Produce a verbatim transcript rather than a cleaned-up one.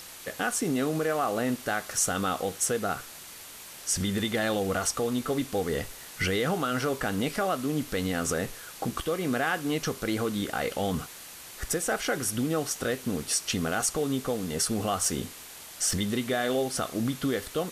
asi neumrela len tak sama od seba. Svidrigajlov Raskolníkovi povie, že jeho manželka nechala Duni peniaze, ku ktorým rád niečo prihodí aj on. Chce sa však s Duňou stretnúť, s čím Raskolníkov nesúhlasí. Svidrigajlov sa ubytuje v tom